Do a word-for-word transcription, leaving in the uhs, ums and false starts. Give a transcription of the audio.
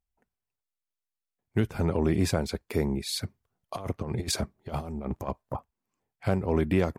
Nyt hän oli isänsä kengissä, Arton isä ja Hannan pappa. Hän oli diagnosoitu